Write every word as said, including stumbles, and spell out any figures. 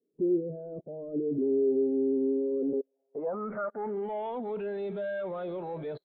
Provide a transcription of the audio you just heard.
فيها خالدون. يمحق الله الربا ويربي